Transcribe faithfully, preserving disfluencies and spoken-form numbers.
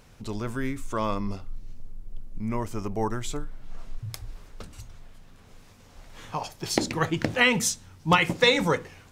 Delivery from north of the border, sir. Oh, this is great. Thanks. My favorite.